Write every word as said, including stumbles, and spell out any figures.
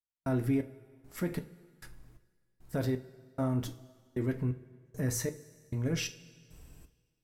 alveolar fricative, that is found written essay English.